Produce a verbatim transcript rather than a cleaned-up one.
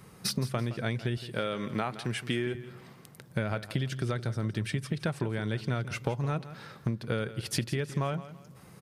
fand ich eigentlich, ähm, nach dem Spiel äh, hat Kilic gesagt, dass er mit dem Schiedsrichter Florian Lechner gesprochen hat. Und äh, ich zitiere jetzt mal: